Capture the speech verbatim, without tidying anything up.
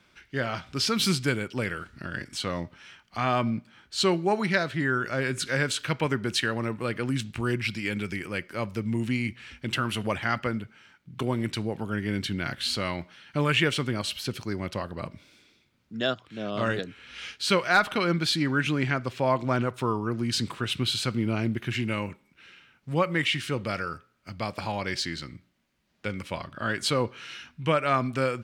Yeah, The Simpsons did it later. All right, so um, so what we have here, I, it's, I have a couple other bits here. I want to like at least bridge the end of the like of the movie in terms of what happened, going into what we're going to get into next. So unless you have something else specifically you want to talk about. No, no, I'm All right. good. So AVCO Embassy originally had The Fog lined up for a release in Christmas of seventy-nine because, you know, what makes you feel better about the holiday season than The Fog? All right, so, but um, the